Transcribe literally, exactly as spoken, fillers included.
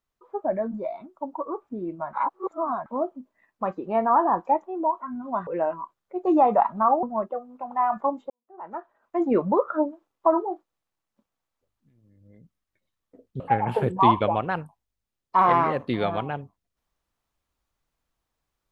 rất là đơn giản, không có ướp gì mà đã rất là ướp. Mà chị nghe nói là các cái món ăn ở ngoài Hội là họ cái cái giai đoạn nấu ngồi trong trong Nam phải không Sen? Tức là nó nó nhiều bước hơn, có đúng không? Ờ, Hay là nó phải từng tùy món vào vậy? món ăn. Em nghĩ là À, tùy vào món à, ăn.